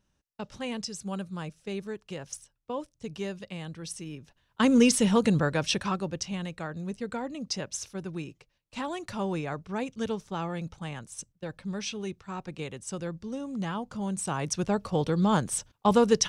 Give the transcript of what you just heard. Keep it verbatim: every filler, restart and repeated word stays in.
A plant is one of my favorite gifts, both to give and receive. I'm Lisa Hilgenberg of Chicago Botanic Garden with your gardening tips for the week. Kalanchoe are bright little flowering plants. They're commercially propagated, so their bloom now coincides with our colder months. Although the